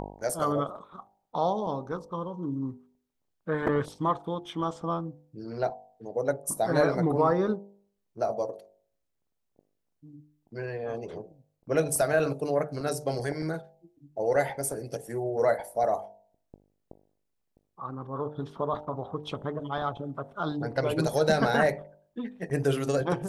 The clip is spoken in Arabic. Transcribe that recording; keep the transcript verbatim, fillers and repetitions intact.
جهاز كهرباء. اه آه، جهاز كهربي. آه سمارت ووتش مثلا. لا، ما بقول لك بتستعملها آه لما تكون. موبايل. لا برضه. يعني بقول لك بتستعملها لما تكون وراك مناسبة مهمة، أو رايح مثلا انترفيو، رايح فرح. انا بروح الفرح ما باخدش حاجه معايا عشان ما بتقلب أنت مش دايما. بتاخدها معاك. أنت مش بتاخد أنت